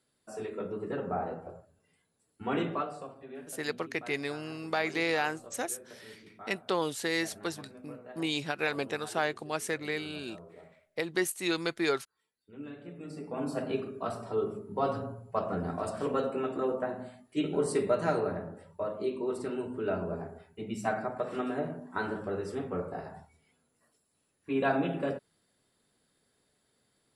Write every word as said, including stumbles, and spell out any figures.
se leकर dos hଜାର ବାର तक Manipal Software sería porque tiene un baile de danzas. Entonces, pues mi hija realmente no sabe cómo hacerle el, el vestido y me pidió el निम्नलिखित में से कौन सा एक स्थलबद्ध पतन है? स्थलबद्ध का मतलब होता है तीन ओर से बंधा हुआ है और एक ओर से मुंह खुला हुआ है। ये विशाखापट्टनम है, आंध्र प्रदेश में पड़ता है। पिरामिड का